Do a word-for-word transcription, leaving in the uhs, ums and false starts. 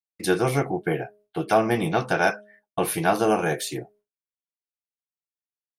El catalitzador es recupera, totalment inalterat, al final de la reacció.